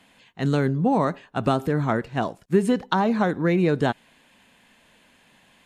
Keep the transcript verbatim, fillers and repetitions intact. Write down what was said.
and learn more about their heart health. Visit i heart radio dot com.